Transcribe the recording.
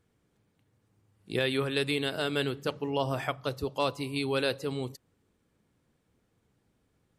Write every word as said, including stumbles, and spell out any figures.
يا أيها الذين آمنوا اتقوا الله حق تقاته ولا تموتن